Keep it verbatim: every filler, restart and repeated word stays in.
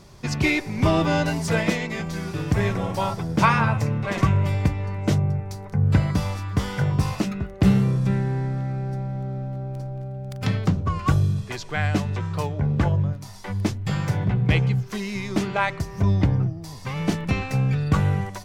Just keep moving and singing to the rhythm of the pipes and bands. This ground's a cold woman, make you feel like a fool.